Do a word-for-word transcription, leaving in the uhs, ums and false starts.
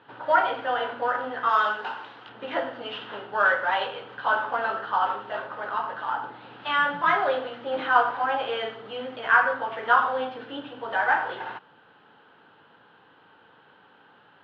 Corn is so important um, because it's an interesting word, right? It's called corn on the cob instead of corn off the cob. And finally, we've seen how corn is used in agriculture not only to feed people directly,